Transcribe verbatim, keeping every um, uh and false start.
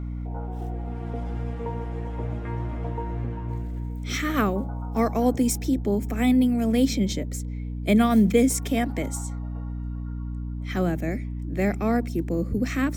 How are all these people finding relationships and on this campus? However, there are people who have